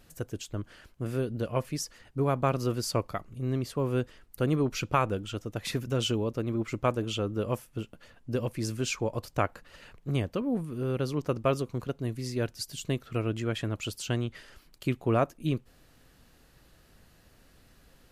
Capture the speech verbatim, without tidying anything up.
estetycznym w The Office była bardzo wysoka. Innymi słowy, to nie był przypadek, że to tak się wydarzyło, to nie był przypadek, że The, Of- The Office wyszło od tak. Nie, to był rezultat bardzo konkretnej wizji artystycznej, która rodziła się na przestrzeni kilku lat i